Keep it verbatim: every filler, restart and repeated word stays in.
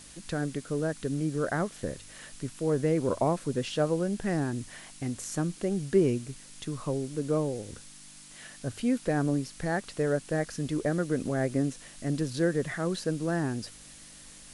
Time to collect a meager outfit before they were off with a shovel and pan and something big to hold the gold. A few families packed their effects into emigrant wagons and deserted house and lands.